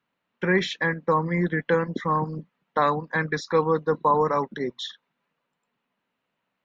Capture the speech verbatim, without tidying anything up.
Trish and Tommy return from town and discover the power outage.